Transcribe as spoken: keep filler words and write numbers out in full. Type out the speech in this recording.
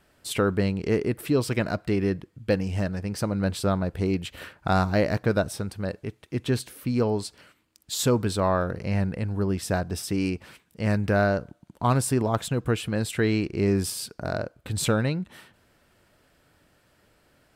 disturbing. It, it feels like an updated Benny Hinn. I think someone mentioned it on my page. Uh, I echo that sentiment. It it just feels so bizarre and and really sad to see. And uh, honestly, Locke's new approach to ministry is uh, concerning.